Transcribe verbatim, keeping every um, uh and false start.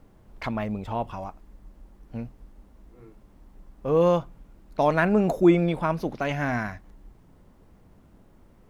ทำไมมึงชอบเขาอะเออตอนนั้นมึงคุยมีความสุขตายห่า